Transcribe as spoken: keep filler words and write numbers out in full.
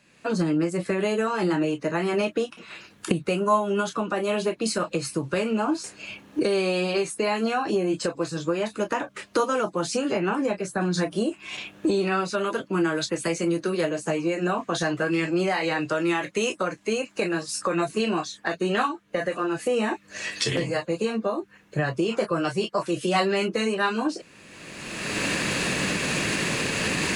en el mes de febrero en la Mediterranean Epic y tengo unos compañeros de piso estupendos eh, este año y he dicho, pues os voy a explotar todo lo posible, ¿no? Ya que estamos aquí y no son otros, bueno, los que estáis en YouTube ya lo estáis viendo, José Antonio Hermida y Antonio Ortiz, que nos conocimos, a ti no, ya te conocía sí. desde hace tiempo, pero a ti te conocí oficialmente, digamos,